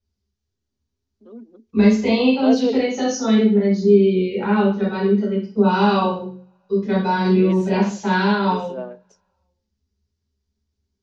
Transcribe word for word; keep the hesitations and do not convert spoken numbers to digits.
Mas tem aquelas Mas ele, diferenciações, né, de ah, o trabalho intelectual, o trabalho exato, braçal. exato.